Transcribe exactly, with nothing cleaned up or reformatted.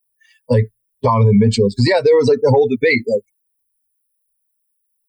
like Donovan Mitchell's. Because, yeah, there was like the whole debate. Like,